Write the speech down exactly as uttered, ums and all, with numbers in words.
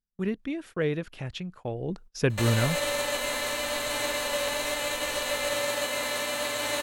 "Would it be afraid of catching cold?" said Bruno.